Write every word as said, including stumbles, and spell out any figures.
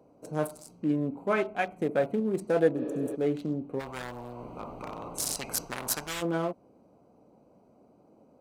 have been quite active. I think we started the translation program about six months ago now.